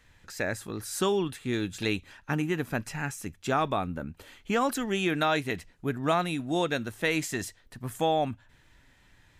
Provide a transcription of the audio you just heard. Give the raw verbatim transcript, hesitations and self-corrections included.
successful, sold hugely, and he did a fantastic job on them. He also reunited with Ronnie Wood and the Faces to perform